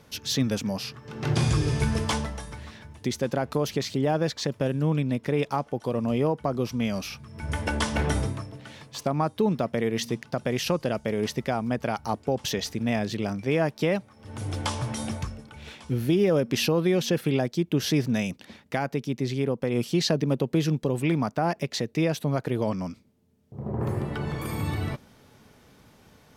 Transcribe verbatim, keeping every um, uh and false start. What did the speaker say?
σύνδεσμος. Τις τετρακόσιες χιλιάδες ξεπερνούν οι νεκροί από κορονοϊό παγκοσμίως. Σταματούν τα, τα περισσότερα περιοριστικά μέτρα απόψε στη Νέα Ζηλανδία και βίαιο επεισόδιο σε φυλακή του Σίδνεϊ. Κάτοικοι της γύρω περιοχής αντιμετωπίζουν προβλήματα εξαιτίας των δακρυγόνων.